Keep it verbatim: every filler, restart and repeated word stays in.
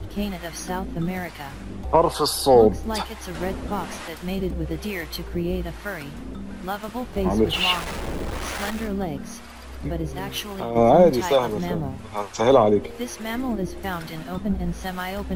Canid of South America. حرف الصوت. Looks like it's a red fox that mated with a deer to create a furry, lovable face with long, slender legs, but is actually a type of mammal. This mammal is found in open and semi-open